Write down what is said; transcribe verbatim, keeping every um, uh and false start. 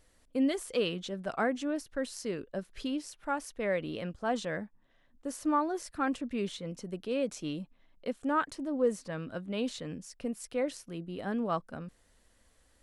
In this age of the arduous pursuit of peace, prosperity, and pleasure, the smallest contribution to the gaiety, if not to the wisdom, of nations can scarcely be unwelcome.